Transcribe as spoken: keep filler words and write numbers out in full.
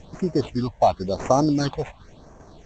tutte sviluppate da Sun Microsoft